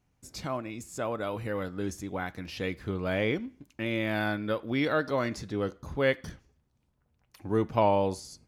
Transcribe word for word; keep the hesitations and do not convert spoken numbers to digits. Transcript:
Tony Soto here with Lucy Wack and Shea Coulee, and we are going to do a quick RuPaul's